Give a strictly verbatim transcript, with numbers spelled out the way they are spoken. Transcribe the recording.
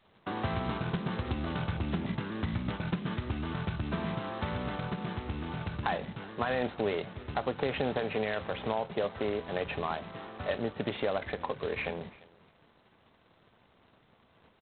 Hi, my name is Lee, Applications Engineer for Small P L C and H M I at Mitsubishi Electric Corporation.